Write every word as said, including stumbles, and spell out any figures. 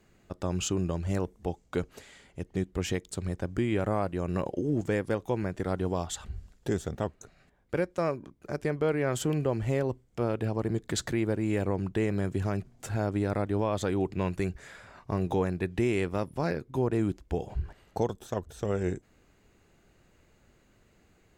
om Sund om Help och ett nytt projekt som heter Byaradion. O V, välkommen till Radio Vasa. Tusen tack. Berätta till en början, Sund om Help, det har varit mycket skriverier om det, men vi har inte här via Radio Vasa gjort någonting angående det. Vad, vad går det ut på? Kort sagt så är